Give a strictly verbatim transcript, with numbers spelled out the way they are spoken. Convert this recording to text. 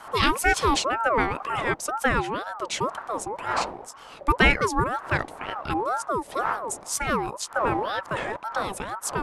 The excitation of the moment perhaps exaggerated the truth of these impressions, but there is one I felt from, and these new feelings salvaged the memory of the happy days I had spent